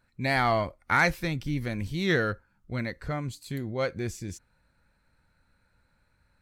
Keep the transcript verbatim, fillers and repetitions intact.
Now, I think even here, when it comes to what this is,